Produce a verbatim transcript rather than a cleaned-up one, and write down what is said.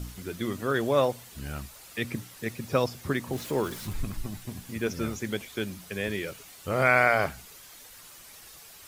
that do it very well. Yeah. It could it could tell some pretty cool stories. He just yeah. doesn't seem interested in, in any of it. Ah.